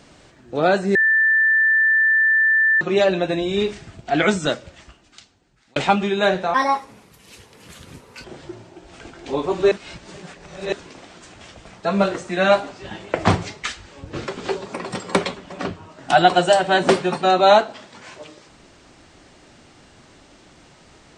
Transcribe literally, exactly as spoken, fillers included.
وهذه الأبرياء المدنيين العزة، والحمد لله تعالى وبفضل تم الاستيلاء على قذائف هذه الدبابات